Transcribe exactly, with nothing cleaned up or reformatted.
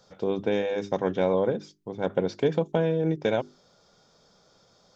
datos de desarrolladores. O sea, pero es que eso fue literal.